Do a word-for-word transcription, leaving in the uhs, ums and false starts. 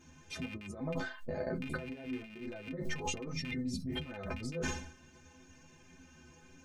çalışmadığın zaman e, kariyer yolunda ilerlemek çok zor. Çünkü biz bütün hayatımızı